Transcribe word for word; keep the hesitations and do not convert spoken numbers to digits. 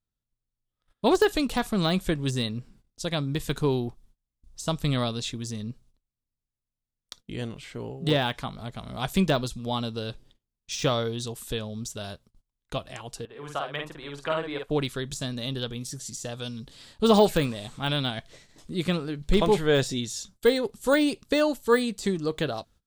What was that thing Catherine Langford was in? It's like a mythical something or other she was in. Yeah, not sure. What? Yeah, I can't. I can't remember. I think that was one of the shows or films that got outed. It was like meant to be. It was going to be a forty-three percent. That ended up being sixty-seven. It was a whole thing there. I don't know. You can people controversies. Feel free. Feel free to look it up.